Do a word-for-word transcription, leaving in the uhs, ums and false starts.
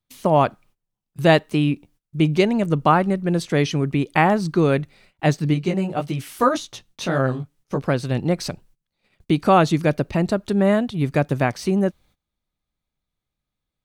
thought that the beginning of the Biden administration would be as good as the beginning of the first term for President Nixon. Because you've got the pent-up demand, you've got the vaccine that